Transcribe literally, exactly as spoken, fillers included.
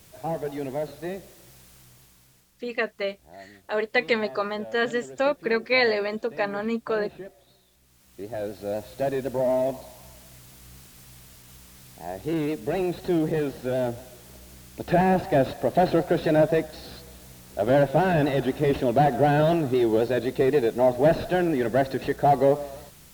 Harvard University. Fíjate, ahorita que me comentas esto, creo que el evento canónico de... He has uh, studied abroad. Uh, he brings to his uh, task as professor of Christian ethics a very fine educational background. He was educated at Northwestern, the University of Chicago,